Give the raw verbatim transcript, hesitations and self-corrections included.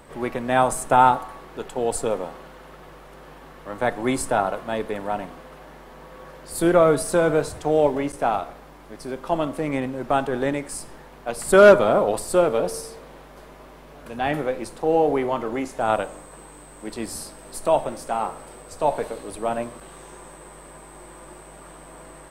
We can now start the Tor server, or in fact restart, it may have been running. Sudo service Tor restart, which is a common thing in Ubuntu Linux. A server or service, the name of it is Tor, we want to restart it, which is stop and start. Stop if it was running,